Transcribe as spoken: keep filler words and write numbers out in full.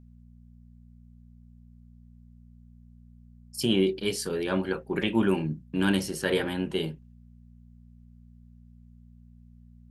Sí, eso, digamos, los currículum no necesariamente